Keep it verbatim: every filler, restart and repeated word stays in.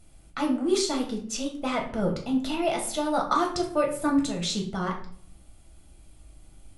I wish I could take that boat and carry Estrella off to Fort Sumter, she thought.